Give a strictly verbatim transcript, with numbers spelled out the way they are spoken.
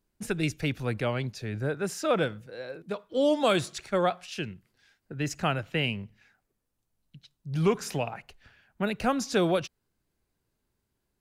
that these people are going to, the, the sort of, uh, the almost corruption that this kind of thing looks like. When it comes to what